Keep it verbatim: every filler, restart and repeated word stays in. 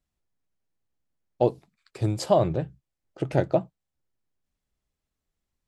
어, 괜찮은데? 그렇게 할까?